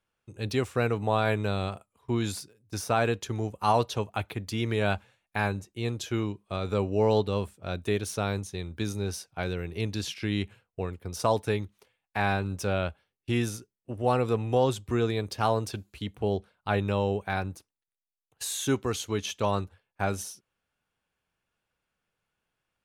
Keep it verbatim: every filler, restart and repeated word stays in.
a dear friend of mine uh, who's decided to move out of academia and into uh, the world of uh, data science in business, either in industry or in consulting. And uh, he's one of the most brilliant, talented people I know, and super switched on, has